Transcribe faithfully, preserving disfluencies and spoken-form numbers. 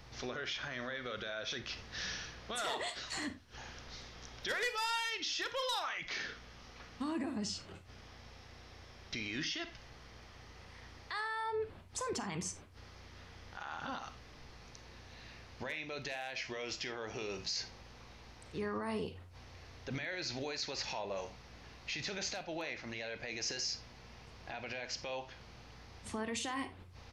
Fluttershy and Rainbow Dash. Like, well, dirty mind, ship alike. Oh gosh. Do you ship? Um, sometimes. Ah. Rainbow Dash rose to her hooves. You're right. The mare's voice was hollow. She took a step away from the other Pegasus. Applejack spoke. Fluttershy?